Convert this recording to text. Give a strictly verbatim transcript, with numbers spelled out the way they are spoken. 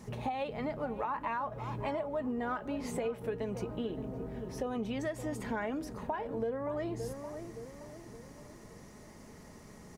decay and it would rot out and it would not be safe for them to eat. So in Jesus' times, quite literally,